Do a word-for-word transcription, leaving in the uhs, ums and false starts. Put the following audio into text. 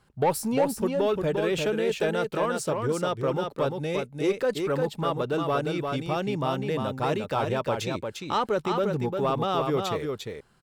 Bosnian football ફેડરેશને તેના ત્રણ સભ્યોના પ્રમુખપદને એક જ પ્રમુખમાં બદલવાની ફિફાની માંગને નકારી કાઢ્યા પછી આ પ્રતિબંધ મૂકવામાં આવ્યો છે.